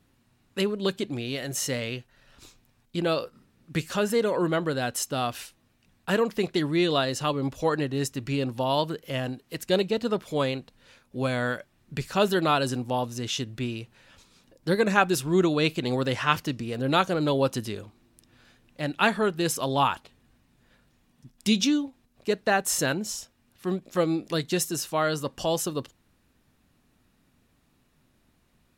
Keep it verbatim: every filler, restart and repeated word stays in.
they would look at me and say, you know, because they don't remember that stuff, I don't think they realize how important it is to be involved. And it's going to get to the point where, because they're not as involved as they should be, they're going to have this rude awakening where they have to be, and they're not going to know what to do. And I heard this a lot. Did you get that sense from, from like, just as far as the pulse of the